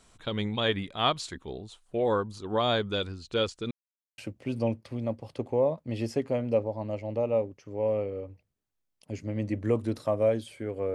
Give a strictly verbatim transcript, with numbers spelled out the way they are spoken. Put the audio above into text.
Coming mighty obstacles, Forbes arrived at his destination. Je suis plus dans le tout et n'importe quoi, mais j'essaie quand même d'avoir un agenda là où tu vois, euh, je me mets des blocs de travail sur. euh,